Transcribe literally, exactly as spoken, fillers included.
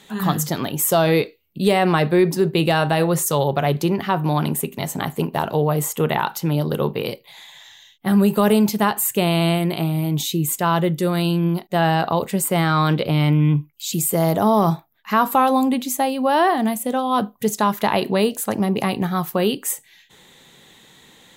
mm. constantly. So, yeah, my boobs were bigger, they were sore, but I didn't have morning sickness, and I think that always stood out to me a little bit. And we got into that scan and she started doing the ultrasound and she said, oh, how far along did you say you were? And I said, oh, just after eight weeks, like maybe eight and a half weeks.